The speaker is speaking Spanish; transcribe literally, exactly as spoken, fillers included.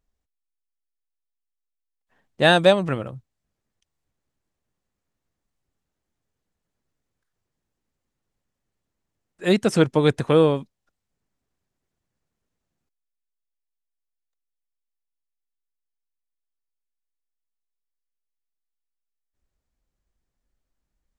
Ya veamos primero. He visto súper poco este juego.